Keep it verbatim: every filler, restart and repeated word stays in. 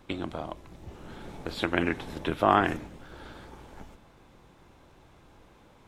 about the surrender to the divine.